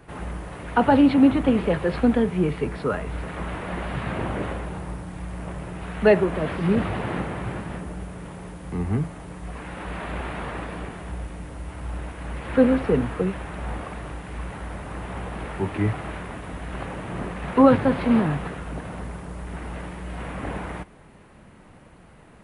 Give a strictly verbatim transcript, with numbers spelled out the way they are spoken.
Aparentemente tem certas fantasias sexuais. Vai voltar comigo? Uhum. Foi você, não foi? O quê? O assassinato.